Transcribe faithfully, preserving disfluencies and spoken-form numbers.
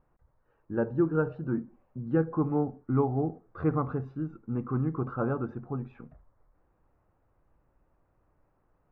La biographie de Giacomo Lauro, très imprécise, n'est connue qu'au travers de ses productions.